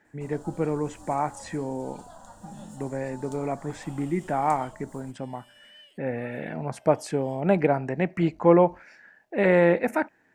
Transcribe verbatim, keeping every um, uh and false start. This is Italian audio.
mi recupero lo spazio dove, dove ho la possibilità, che poi insomma è uno spazio né grande né piccolo, e, e faccio